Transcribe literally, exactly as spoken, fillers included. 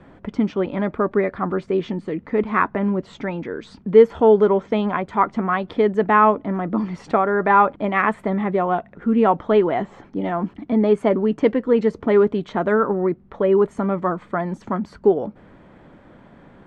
potentially inappropriate conversations that could happen with strangers. This whole little thing I talked to my kids about and my bonus daughter about and asked them, have y'all, who do y'all play with? You know, and they said, we typically just play with each other or we play with some of our friends from school.